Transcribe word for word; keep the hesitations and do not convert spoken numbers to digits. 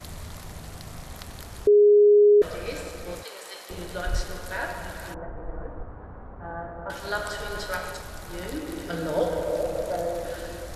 You'd like to look at, you can let me know. Uh, I'd love to interact with you a lot. So